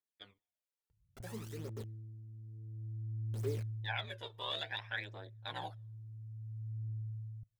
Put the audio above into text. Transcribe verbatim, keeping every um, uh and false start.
تاخد الدنيا كلها. يا عم طب بقول لك على حاجه، طيب انا